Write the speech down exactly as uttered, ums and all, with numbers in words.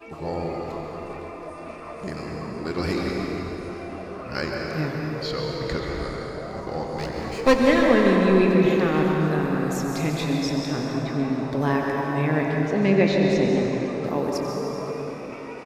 called, you know, Little Haiti, right? Yeah. So because of, uh, of all the language. But now, I mean, you even have uh, some tension sometimes between Black Americans, and maybe I shouldn't say that, always.